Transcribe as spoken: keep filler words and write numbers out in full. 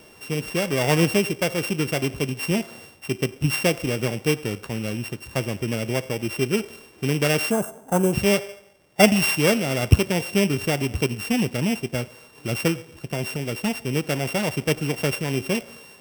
C'est fiable. Alors en effet, c'est pas facile de faire des prédictions. C'est peut-être plus ça qu'il avait en tête quand il a eu cette phrase un peu maladroite lors de ses vœux. Et donc dans la science, en effet, ambitionne, a la prétention de faire des prédictions, notamment, c'est pas la seule prétention de la science, mais notamment ça. Alors c'est pas toujours facile en effet.